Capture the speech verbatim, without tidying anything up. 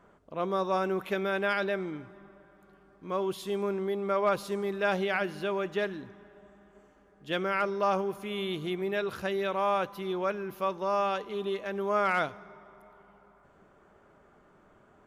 رمضان كما نعلم موسم من مواسم الله عز وجل، جمع الله فيه من الخيرات والفضائل أنواعا،